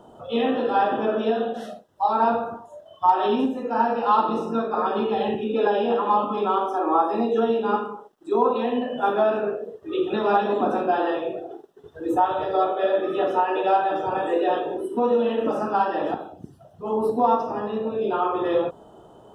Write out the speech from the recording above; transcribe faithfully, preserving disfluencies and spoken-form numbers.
And गायब कर दिया और अब खालिदीन से कहा कि आप इस कहानी का एंड लिख के लाइए, हम आपको इनाम शर्मा देंगे, जो इनाम जो एंड अगर लिखने वाले को पसंद आ जाएगी। मिसाल के तौर पे किसी अफसाना निगार ने अफसाना भेजा है, उसको जो एंड पसंद आ जाएगा तो उसको आप समझिए कोई इनाम मिलेगा।